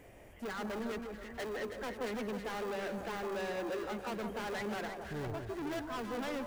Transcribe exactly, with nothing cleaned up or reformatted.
في عمليه الاسقاط الهيدي نتاع نتاع الانقاض نتاع العماره. الواقع الجماعي